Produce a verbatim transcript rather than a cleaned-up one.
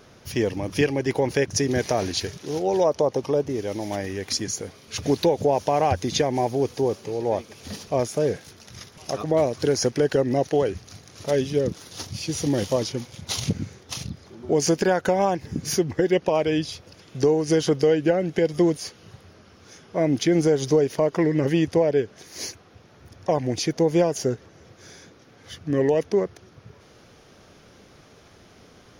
firmă, firmă de confecții metalice. O luat toată clădirea, nu mai există. Și cu tot, cu aparate, ce am avut tot, o luat. Asta e. Acum trebuie să plecăm înapoi. Aici, și să mai facem? O să treacă ani să mai repare aici. douăzeci și doi de ani pierduți. Am cincizeci și doi, fac luna viitoare. Am muncit o viață și mi-a luat tot.